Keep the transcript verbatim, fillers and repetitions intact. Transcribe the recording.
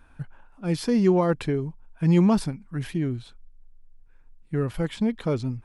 I say you are too, and you mustn't refuse. Your affectionate cousin,